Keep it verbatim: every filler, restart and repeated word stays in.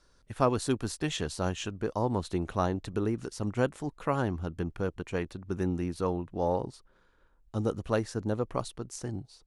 If I were superstitious, I should be almost inclined to believe that some dreadful crime had been perpetrated within these old walls, and that the place had never prospered since.